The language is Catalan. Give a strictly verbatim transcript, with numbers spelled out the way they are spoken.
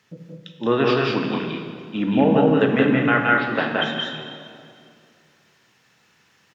La desacollir, i molt lentament anar acostant-s'hi.